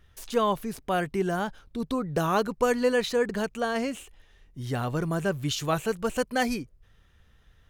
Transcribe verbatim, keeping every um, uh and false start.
च्या ऑफिस पार्टीला तू तो डाग पडलेला शर्ट घातला आहेस यावर माझा विश्वासच बसत नाही.